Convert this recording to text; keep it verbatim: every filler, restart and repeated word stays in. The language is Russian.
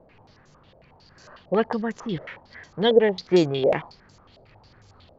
Локомотив. Награждение.